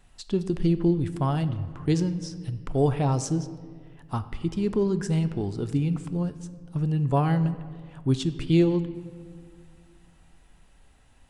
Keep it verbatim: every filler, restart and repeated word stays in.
Most of the people we find in prisons and poorhouses are pitiable examples of the influence of an environment which appealed